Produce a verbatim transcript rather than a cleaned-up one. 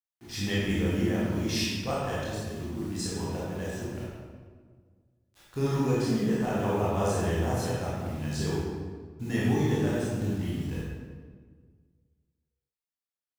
și neprihănirea lui și toate aceste lucruri vi se vor da pe deasupra. Când rugăciunile tale au la bază relația ta cu Dumnezeu, nevoile tale sunt împlinite.